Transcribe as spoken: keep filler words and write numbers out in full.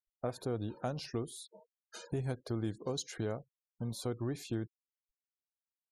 After the Anschluss, he had to leave Austria and sought refuge